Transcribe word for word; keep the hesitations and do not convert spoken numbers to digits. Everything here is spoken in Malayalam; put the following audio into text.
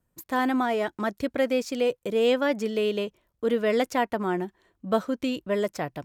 സ്ഥാനമായ മധ്യപ്രദേശിലെ രേവ ജില്ലയിലെ ഒരു വെള്ളച്ചാട്ടമാണ് ബഹുതി വെള്ളച്ചാട്ടം.